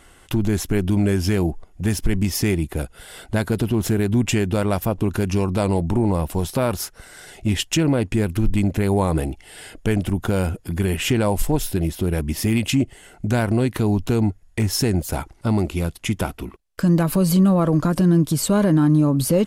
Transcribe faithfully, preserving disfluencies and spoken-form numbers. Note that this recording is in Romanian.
tu despre Dumnezeu, despre biserică. Dacă totul se reduce doar la faptul că Giordano Bruno a fost ars, ești cel mai pierdut dintre oameni, pentru că greșeli au fost în istoria bisericii, dar noi căutăm esența. Am încheiat citatul. Când a fost din nou aruncat în închisoare în anii optzeci,